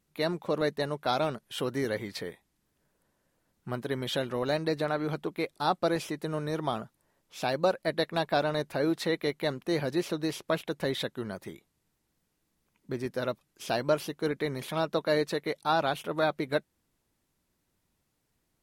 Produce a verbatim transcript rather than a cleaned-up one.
કેમ ખોરવાય તેનું કારણ શોધી રહી છે. મંત્રી મિશેલ રોલેન્ડે જણાવ્યું હતું કે આ પરિસ્થિતિનું નિર્માણ સાયબર એટેકના કારણે થયું છે કે કેમ તે હજી સુધી સ્પષ્ટ થઈ શક્યું નથી. બીજી તરફ સાયબર સિક્યુરિટી નિષ્ણાતો કહે છે કે આ રાષ્ટ્રવ્યાપી ઘટ